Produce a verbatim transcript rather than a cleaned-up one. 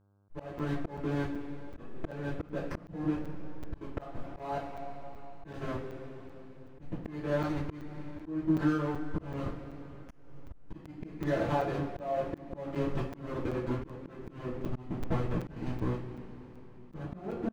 library folder, evidence of that component to a proper spot. And uh, you can go down and do Google, uh, you can figure out how to install it, plug in, just a little bit of Google.